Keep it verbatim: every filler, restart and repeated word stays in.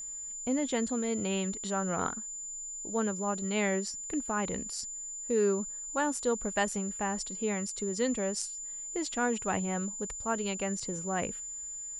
in a gentleman named Jeanrot, one of Laudonniere's confidants, who, while still professing fast adherence to his interests, is charged by him with plotting against his life.